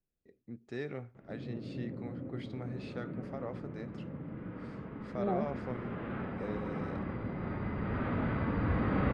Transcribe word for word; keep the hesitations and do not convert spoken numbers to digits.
inteiro, a gente co- costuma rechear com farofa dentro. Nossa, Farofa, é,